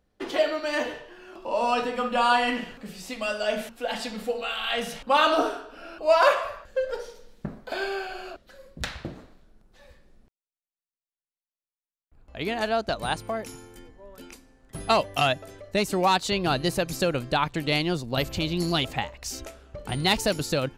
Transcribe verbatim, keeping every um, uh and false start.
Cameraman! Oh, I think I'm dying. If you see my life flashing before my eyes. Mama! What? Are you gonna edit out that last part? Oh, uh, thanks for watching uh, this episode of Doctor Daniel's Life-Changing Life Hacks. On next episode,